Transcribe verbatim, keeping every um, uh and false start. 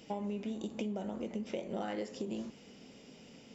or maybe eating but not getting fat no lah just kidding